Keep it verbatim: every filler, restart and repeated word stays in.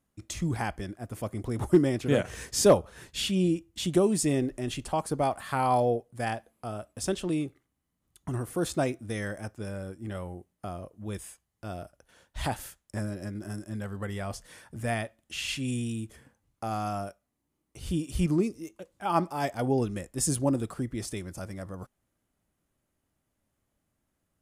to happen at the fucking Playboy Mansion. Yeah. Right? So she she goes in and she talks about how that uh, essentially on her first night there at the, you know, uh, with uh, Hef and, and and everybody else, that she uh, he he le- um, I I will admit, this is one of the creepiest statements I think I've ever heard.